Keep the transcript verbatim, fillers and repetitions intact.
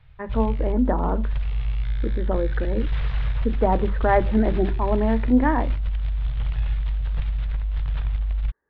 jackals and dogs, which is always great. His dad described him as an all-American guy.